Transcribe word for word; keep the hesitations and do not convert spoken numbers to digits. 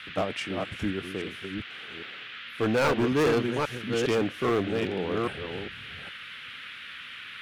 about you through your faith. For now we live, we stand firm, they Lord.